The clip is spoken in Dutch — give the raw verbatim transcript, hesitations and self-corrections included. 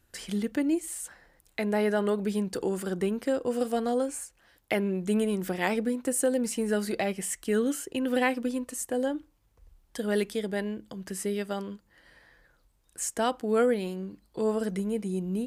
glippen is. En dat je dan ook begint te overdenken over van alles. En dingen in vraag begint te stellen. Misschien zelfs je eigen skills in vraag begint te stellen. Terwijl ik hier ben om te zeggen van... Stop worrying over dingen die je niet